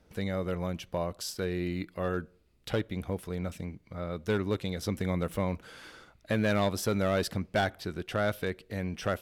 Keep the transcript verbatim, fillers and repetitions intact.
thing out of their lunchbox. They are typing, hopefully nothing, uh, they're looking at something on their phone. And then all of a sudden their eyes come back to the traffic, and traffic